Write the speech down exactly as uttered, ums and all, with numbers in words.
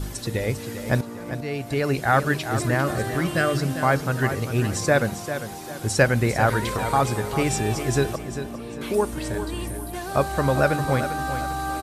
today, and the daily average is now at three thousand five hundred eighty-seven. The seven-day average for positive cases is at four percent, up from eleven point